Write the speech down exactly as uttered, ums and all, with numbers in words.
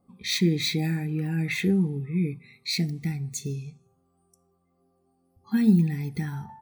是十二月二十五日，圣诞节。欢迎来到